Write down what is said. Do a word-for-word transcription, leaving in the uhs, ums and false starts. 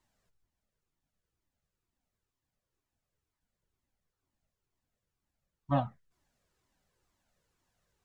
Vâng.